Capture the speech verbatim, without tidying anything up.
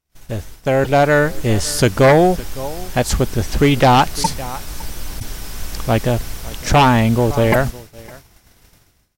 The third letter is Sagol. That's with the three dots, like a triangle there.